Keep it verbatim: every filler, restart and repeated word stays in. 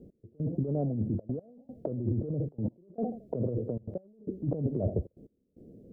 de una municipalidad con decisiones concretas, con responsables y con plazos.